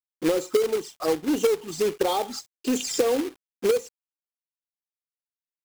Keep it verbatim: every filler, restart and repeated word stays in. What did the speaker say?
nós temos alguns outros entraves que são